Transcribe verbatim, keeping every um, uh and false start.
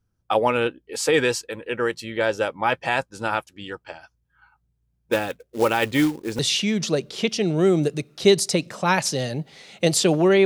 I want to say this and iterate to you guys that my path does not have to be your path. That what I do is this huge like kitchen room that the kids take class in. And so we're able